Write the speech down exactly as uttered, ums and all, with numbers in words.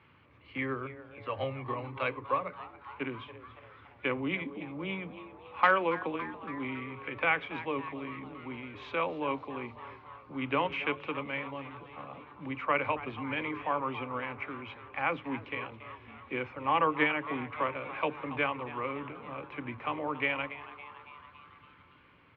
Here, it's a homegrown type of product. It is. Yeah, we we hire locally, we pay taxes locally, we sell locally, we don't ship to the mainland. Uh, we try to help as many farmers and ranchers as we can. If they're not organic, we try to help them down the road uh, to become organic.